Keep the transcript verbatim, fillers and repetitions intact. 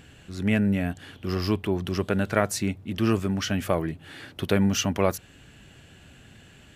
Zmiennie, dużo rzutów, dużo penetracji i dużo wymuszeń fauli. Tutaj muszą Polacy